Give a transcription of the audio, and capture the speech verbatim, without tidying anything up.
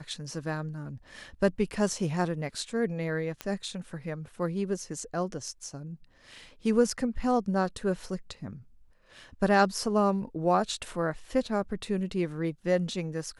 actions of Amnon, but because he had an extraordinary affection for him, for he was his eldest son, he was compelled not to afflict him. But Absalom watched for a fit opportunity of revenging this